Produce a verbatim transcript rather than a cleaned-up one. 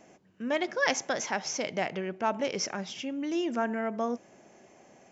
medical experts have said that the Republic is extremely vulnerable